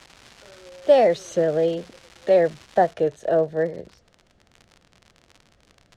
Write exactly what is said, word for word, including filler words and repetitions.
They're silly. Their bucket's over.